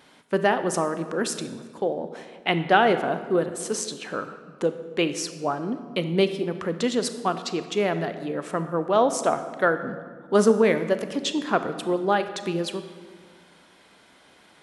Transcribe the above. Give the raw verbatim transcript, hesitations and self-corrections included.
for that was already bursting with coal, and Diva, who had assisted her, the base one, in making a prodigious quantity of jam that year from her well-stocked garden, was aware that the kitchen cupboards were like to be as